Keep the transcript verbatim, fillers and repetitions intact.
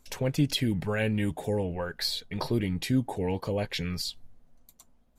twenty-two brand new choral works, including two choral collections.